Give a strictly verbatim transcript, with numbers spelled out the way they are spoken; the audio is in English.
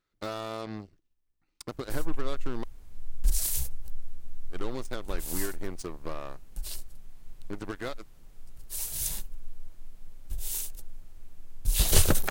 Um, I put heavy production. It almost had like weird hints of uh, the